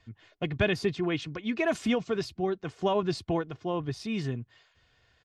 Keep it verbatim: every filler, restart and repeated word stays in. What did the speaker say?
like a better situation. But you get a feel for the sport, the flow of the sport, the flow of the season.